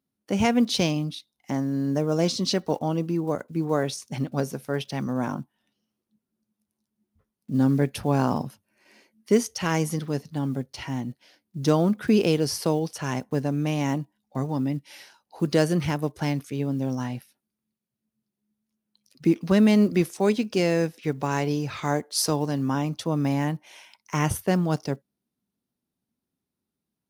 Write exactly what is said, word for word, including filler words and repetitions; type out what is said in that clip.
They haven't changed, and the relationship will only be, wor- be worse than it was the first time around. Number twelve. This ties in with number ten. Don't create a soul tie with a man or woman who doesn't have a plan for you in their life. Be- women, before you give your body, heart, soul, and mind to a man, ask them what their